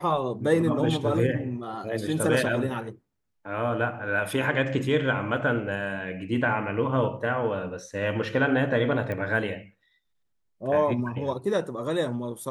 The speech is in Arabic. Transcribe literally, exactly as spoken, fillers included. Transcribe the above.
باين ان الموضوع مش هم بقى طبيعي. لهم يعني مش عشرين سنه طبيعي شغالين أوي. عليه. اه لا لا، في حاجات كتير عامة آه، جديدة عملوها وبتاع و- بس هي المشكلة إن هي تقريبا هتبقى غالية. اه، ما هو تقريبا. اكيد هتبقى غاليه هم.